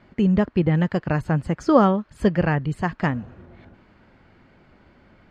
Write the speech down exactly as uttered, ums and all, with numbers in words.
tindak pidana kekerasan seksual segera disahkan.